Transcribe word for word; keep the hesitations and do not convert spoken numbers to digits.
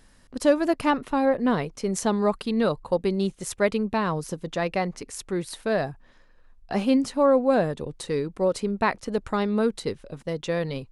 But over the campfire at night, in some rocky nook or beneath the spreading boughs of a gigantic spruce fir, a hint or a word or two brought him back to the prime motive of their journey.